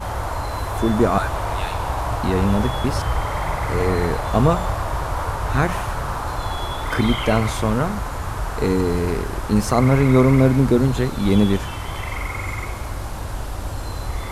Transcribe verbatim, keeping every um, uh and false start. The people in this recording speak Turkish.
full bir yayınladık biz. Ee, ama her klipten sonra e, insanların yorumlarını görünce yeni bir